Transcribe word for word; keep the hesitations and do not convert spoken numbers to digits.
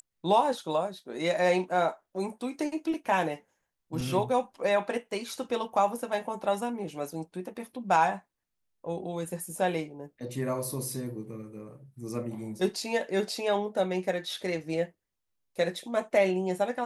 Lógico, lógico. E é- é- a- o intuito é implicar, né? O jogo Hum, é o, é o pretexto pelo qual você vai encontrar os amigos, mas o intuito é perturbar o, o exercício alheio, né? é tirar o sossego do- do- dos amiguinhos. Eu tinha, eu tinha um também que era de escrever, que era tipo uma telinha, sabe